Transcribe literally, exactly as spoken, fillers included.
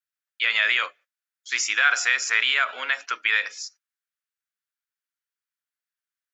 Y añadió: suicidarse sería una estupidez.